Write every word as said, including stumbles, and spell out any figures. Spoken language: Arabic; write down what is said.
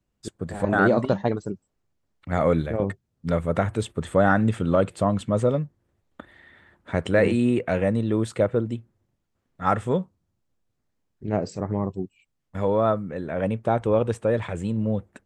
سبوتيفاي يعني ايه اكتر عندي، حاجه مثلا؟ هقول اه. لك. لو فتحت سبوتيفاي عندي في اللايك سونجز مثلا، مم. هتلاقي اغاني لويس كابل. عارفه؟ لا الصراحه ما اعرفوش. هو الاغاني بتاعته واخده ستايل حزين موت.